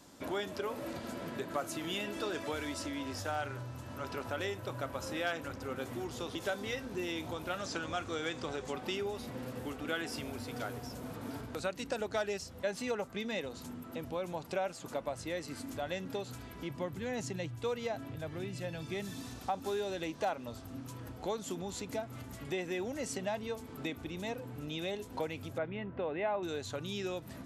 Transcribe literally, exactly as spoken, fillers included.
Encuentro de esparcimiento, de poder visibilizar nuestros talentos, capacidades, nuestros recursos y también de encontrarnos en el marco de eventos deportivos, culturales y musicales. Los artistas locales han sido los primeros en poder mostrar sus capacidades y sus talentos y por primera vez en la historia en la provincia de Neuquén han podido deleitarnos con su música desde un escenario de primer nivel con equipamiento de audio, de sonido.